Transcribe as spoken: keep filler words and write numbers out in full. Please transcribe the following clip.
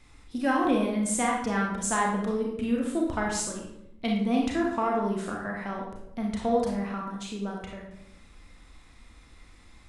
He got in and sat down beside the beautiful Parsley and thanked her heartily for her help and told her how much he loved her.